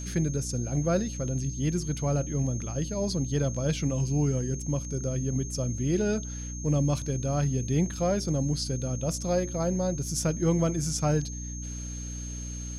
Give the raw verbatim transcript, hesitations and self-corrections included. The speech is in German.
Ich finde das dann langweilig, weil dann sieht jedes Ritual halt irgendwann gleich aus und jeder weiß schon auch so, ja, jetzt macht er da hier mit seinem Wedel und dann macht er da hier den Kreis und dann muss der da das Dreieck reinmalen. Das ist halt, irgendwann ist es halt